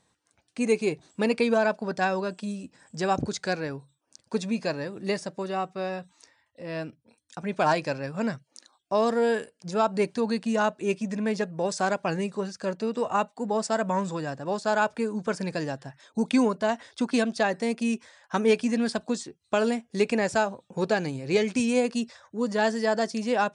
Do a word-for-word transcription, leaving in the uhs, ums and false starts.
कि देखिए मैंने कई बार आपको बताया होगा कि जब आप कुछ कर रहे हो, कुछ भी कर रहे हो, ले सपोज आप अपनी पढ़ाई कर रहे हो, है ना, और जब आप देखते होगे कि आप एक ही दिन में जब बहुत सारा पढ़ने की कोशिश करते हो तो आपको बहुत सारा बाउंस हो जाता है, बहुत सारा आपके ऊपर से निकल जाता है। वो क्यों होता है? क्योंकि हम चाहते हैं कि हम एक ही दिन में सब कुछ पढ़ लें, लेकिन ऐसा होता नहीं है। रियलिटी ये है कि वो ज़्यादा से ज़्यादा चीज़ें आप